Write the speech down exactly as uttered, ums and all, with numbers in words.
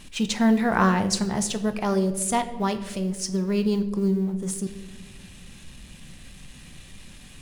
She turned her eyes from Esterbrook Elliott's set white face to the radiant gloom of the sea.